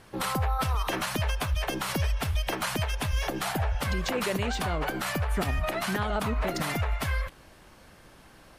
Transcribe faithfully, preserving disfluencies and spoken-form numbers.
D J Ganesh Gaud from Navabuketa.